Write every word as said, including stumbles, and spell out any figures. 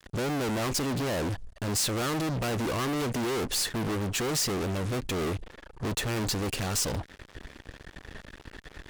Then they mounted again, and surrounded by the army of the apes who were rejoicing in their victory, returned to the castle.